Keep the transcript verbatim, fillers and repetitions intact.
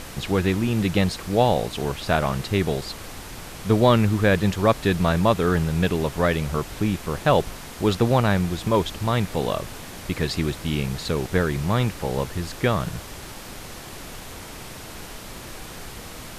is where they leaned against walls or sat on tables. The one who had interrupted my mother in the middle of writing her plea for help was the one I was most mindful of, because he was being so very mindful of his gun.